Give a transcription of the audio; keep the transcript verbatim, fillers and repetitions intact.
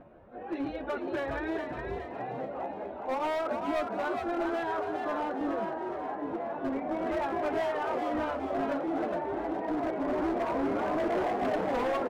ही बनते हैं और जो दर्शन में आपको करा दिए अपने आप